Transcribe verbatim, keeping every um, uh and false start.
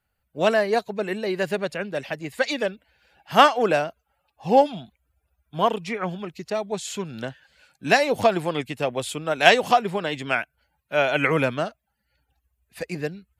ولا يقبل إلا إذا ثبت عنده الحديث. فإذا هؤلاء هم مرجعهم الكتاب والسنة، لا يخالفون الكتاب والسنة، لا يخالفون إجماع العلماء. فإذا